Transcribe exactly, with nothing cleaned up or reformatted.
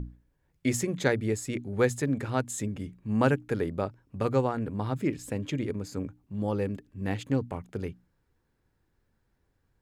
ꯏꯁꯤꯡꯆꯥꯏꯕꯤ ꯑꯁꯤ ꯋꯦꯁꯇꯔꯟ ꯘꯥꯠꯁꯤꯡꯒꯤ ꯃꯔꯛꯇ ꯂꯩꯕ ꯚꯒꯋꯥꯟ ꯃꯍꯥꯚꯤꯔ ꯁꯦꯡꯆꯨꯔꯤ ꯑꯃꯁꯨꯡ ꯃꯣꯂꯦꯝ ꯅꯦꯁꯅꯦꯜ ꯄꯥꯔꯛꯇ ꯂꯩ꯫